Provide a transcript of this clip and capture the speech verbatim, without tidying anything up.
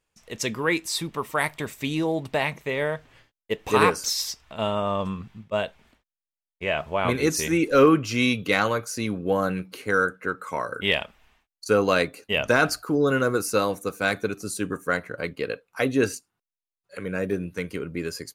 it's a great superfractor field back there. It pops, it um, but yeah, wow. I mean, it's see. the O G Galaxy One character card. Yeah. So, like, yeah. that's cool in and of itself. The fact that it's a superfractor, I get it. I just, I mean, I didn't think it would be this expensive.